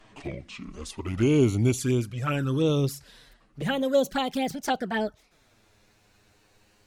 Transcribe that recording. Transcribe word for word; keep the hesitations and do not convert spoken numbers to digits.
culture. That's what it is. And this is Behind the Wheels. Behind the Wheels podcast, we talk about